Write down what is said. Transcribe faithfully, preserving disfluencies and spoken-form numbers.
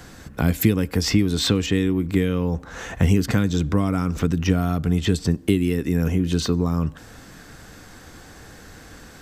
I feel like because he was associated with Gil, and he was kind of just brought on for the job, and he's just an idiot. You know, he was just allowing